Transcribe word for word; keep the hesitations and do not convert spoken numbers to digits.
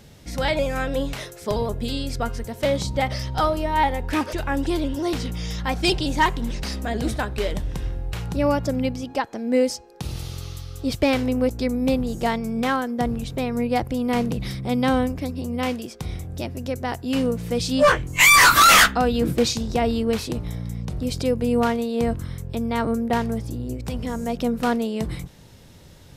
Sweating on me, full piece, box like a fish that, oh yeah, at a crop, I'm getting laser. I think he's hacking, my loot's not good. Yo, what's up, noobs? You got the moose. You spam me with your minigun, now I'm done, you spam re get P ninety, and now I'm cranking nineties. Can't forget about you, fishy. Oh, you fishy, yeah, you wishy. You still be one of you, and now I'm done with you. You think I'm making fun of you.